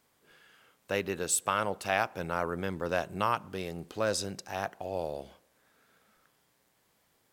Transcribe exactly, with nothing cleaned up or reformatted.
They did a spinal tap, and I remember that not being pleasant at all.